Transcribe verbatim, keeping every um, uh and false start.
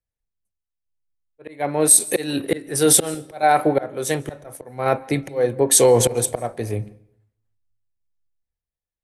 Pero digamos, el, e- esos son para jugarlos en plataforma tipo Xbox o solo es para P C.